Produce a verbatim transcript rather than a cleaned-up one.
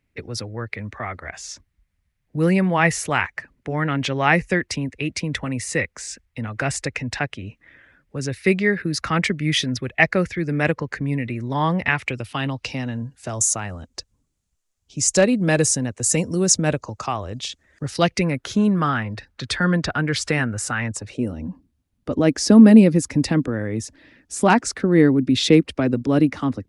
it was a work in progress. William Y. Slack, born on July thirteenth, eighteen twenty-six, in Augusta, Kentucky, was a figure whose contributions would echo through the medical community long after the final canon fell silent. He studied medicine at the Saint Louis Medical College, reflecting a keen mind determined to understand the science of healing. But like so many of his contemporaries, Slack's career would be shaped by the bloody conflict